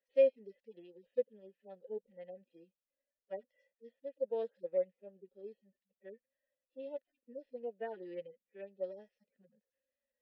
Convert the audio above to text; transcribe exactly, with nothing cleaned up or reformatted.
space in the city will certainly sound open and empty, but, with Mister Bolsover from the police inspector, he had found nothing of value in it during the last six months.